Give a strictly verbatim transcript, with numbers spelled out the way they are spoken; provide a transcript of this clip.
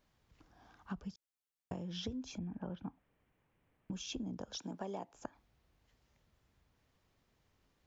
А почему женщина должна, мужчины должны валяться?